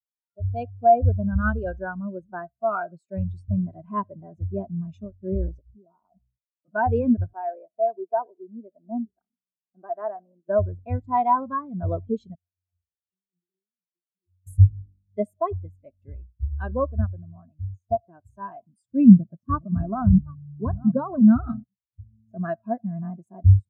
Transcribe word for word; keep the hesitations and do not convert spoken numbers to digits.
The fake play within an audio drama was by far the strangest thing that had happened as of yet in my short career as a P I. But by the end of the fiery affair, we got what we needed and then some. And by that I mean Zelda's airtight alibi and the location of... Despite this victory, I'd woken up in the morning, stepped outside, and screamed at the top of my lungs, "What's going on?" So my partner and I decided to